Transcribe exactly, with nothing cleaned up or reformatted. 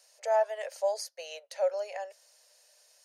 Driving at full speed, totally un-